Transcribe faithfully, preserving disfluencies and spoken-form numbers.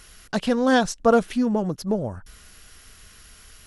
I can last but a few moments more.